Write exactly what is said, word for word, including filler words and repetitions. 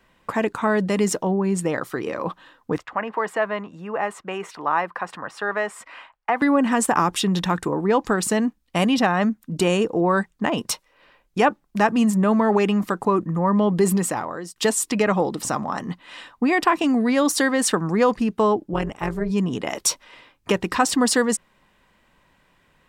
credit card that is always there for you. With twenty-four seven U S-based live customer service, everyone has the option to talk to a real person anytime, day or night. Yep, that means no more waiting for, quote, normal business hours just to get a hold of someone. We are talking real service from real people whenever you need it. Get the customer service